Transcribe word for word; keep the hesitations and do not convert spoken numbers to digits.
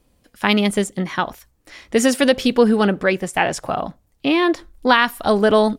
finances, and health. This is for the people who want to break the status quo and laugh a little